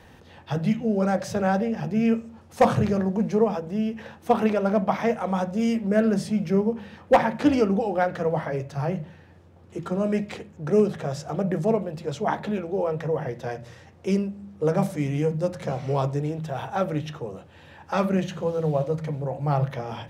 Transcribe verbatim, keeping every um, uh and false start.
هدي وناك سنادي هدي فخرية لوجو جرو هدي فخرية لجا بحي أما هدي مال سي جوجو واحد كلية لوجو أوغان كر واحد تاي economic growth كاس أما development كاس واحد كلية لوجو أوغان كر واحد تاي إن لجا فيريو دتك موادنين تاه average كودا average كودا نوادت كم رقمال كاه